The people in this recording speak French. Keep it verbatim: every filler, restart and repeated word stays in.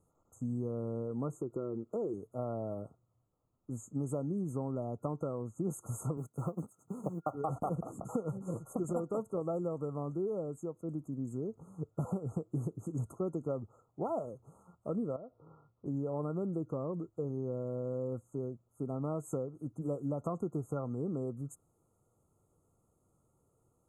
Puis euh, moi, c'est comme, hey, euh, mes amis, ils ont la tente à orgie, est-ce que ça vous tente? Est-ce que ça vous tente qu'on aille leur demander euh, si on peut l'utiliser? Les trois étaient comme, ouais, on y va. Et on amène des cordes, et euh, finalement, ça, la, la tente était fermée, mais vu que